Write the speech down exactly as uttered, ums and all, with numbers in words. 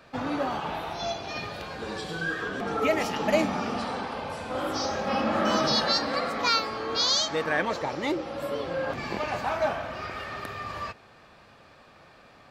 ¿Tienes hambre? ¿Le traemos carne? Sí.